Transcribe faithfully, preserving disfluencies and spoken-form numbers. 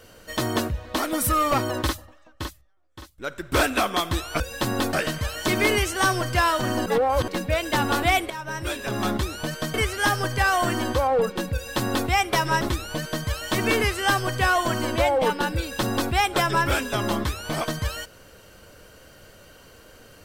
Natipenda mami. Chivili Islamu town. Tupenda mami. Penda mami. Penda mami. Islamu town. Penda mami. Chivili Islamu town. Penda mami. Penda mami. Penda mami.